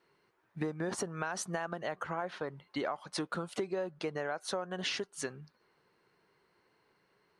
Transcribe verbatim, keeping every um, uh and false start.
Wir müssen Maßnahmen ergreifen, die auch zukünftige Generationen schützen.